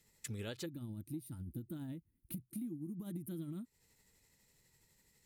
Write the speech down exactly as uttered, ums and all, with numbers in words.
काश्मीराच्या गांवांतली शांतताय कितली उर्बा दिता जाणा.